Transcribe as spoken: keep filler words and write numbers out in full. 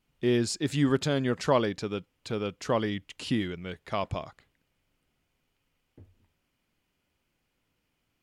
is if you return your trolley to the to the trolley queue in the car park.